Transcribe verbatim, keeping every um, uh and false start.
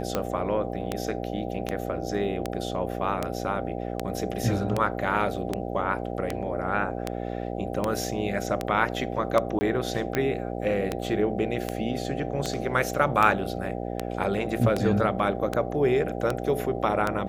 A pessoa fala, ó, oh, tem isso aqui, quem quer fazer, o pessoal fala, sabe? Quando você precisa de uma casa ou de um quarto para ir morar. Então, assim, essa parte com a capoeira eu sempre é, tirei o benefício de conseguir mais trabalhos, né? Além de fazer Entendo. o trabalho com a capoeira, tanto que eu fui parar na